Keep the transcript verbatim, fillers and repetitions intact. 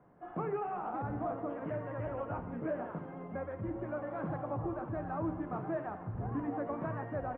Ay, vos soy creyente que rodas mi pena. Me vendiste y lo negaste como Judas en la última cena. Viniste con ganas de dar